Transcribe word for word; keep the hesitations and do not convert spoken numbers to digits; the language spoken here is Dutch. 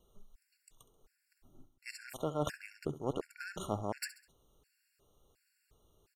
Achteraf wordt opgehaald.